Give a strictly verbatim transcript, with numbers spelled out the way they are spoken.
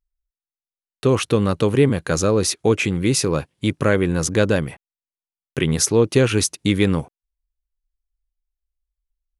То, что на то время казалось очень весело и правильно с годами, принесло тяжесть и вину.